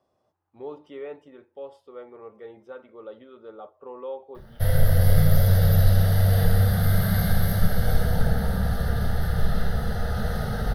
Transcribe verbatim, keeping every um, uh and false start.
Molti eventi del posto vengono organizzati con l'aiuto della Pro Loco di